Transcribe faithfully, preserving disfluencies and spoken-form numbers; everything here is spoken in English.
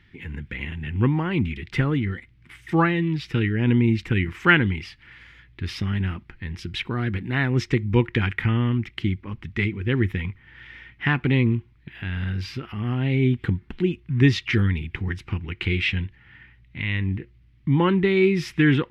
in the band and remind you to tell your friends, tell your enemies, tell your frenemies to sign up and subscribe at nihilistic book dot com to keep up to date with everything happening as I complete this journey towards publication. And Mondays, there's